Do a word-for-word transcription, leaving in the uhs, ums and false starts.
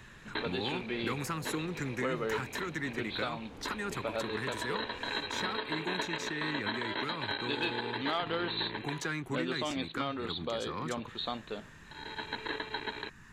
뭐 영상송 등등 다 틀어드릴 테니까요. 참여 적극적으로 해주세요. 샵 일공칠칠 열려 있고요. 또 공짜인 고릴라 있으니까 여러분께서